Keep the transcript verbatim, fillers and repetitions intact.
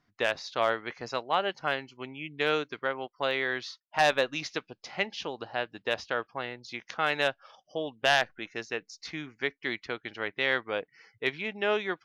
Death Star, because a lot of times when you know the Rebel players have at least a potential to have the Death Star plans, you kind of hold back because that's two victory tokens right there. But if you know your